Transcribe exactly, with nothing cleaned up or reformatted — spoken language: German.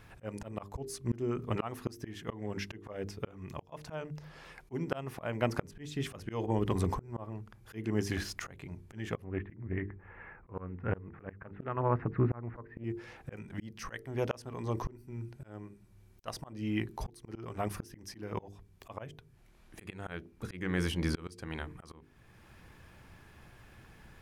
ähm, dann nach kurz-, mittel- und langfristig irgendwo ein Stück weit ähm, auch aufteilen. Und dann vor allem ganz, ganz wichtig, was wir auch immer mit unseren Kunden machen, regelmäßiges Tracking. Bin ich auf dem richtigen Weg? Und ähm, vielleicht kannst du da noch was dazu sagen, Foxy. Ähm, wie tracken wir das mit unseren Kunden, ähm, dass man die kurz-, mittel- und langfristigen Ziele auch erreicht? Wir gehen halt regelmäßig in die Servicetermine. Also